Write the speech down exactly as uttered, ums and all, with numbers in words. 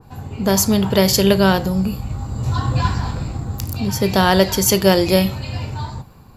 दस minute pressure लगा दूँगी जिससे दाल अच्छे से गल जाए।